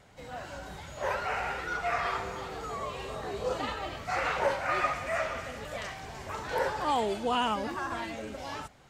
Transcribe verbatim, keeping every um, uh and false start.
Oh, wow.